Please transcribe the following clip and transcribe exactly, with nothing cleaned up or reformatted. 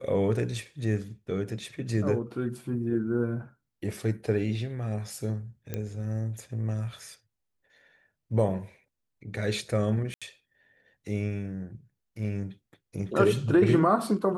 A outra despedida. A outra A despedida. outra despedida. E foi três de março. Exato, em março. Bom, gastamos em, em, em Eu três acho três de mil. março, então